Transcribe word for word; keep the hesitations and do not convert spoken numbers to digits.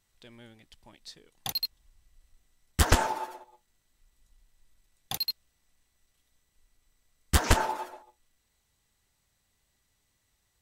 then moving it to zero point two.